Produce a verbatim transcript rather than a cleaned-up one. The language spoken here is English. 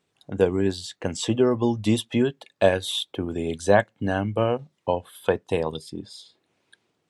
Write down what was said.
There is considerable dispute as to the exact number of fatalities.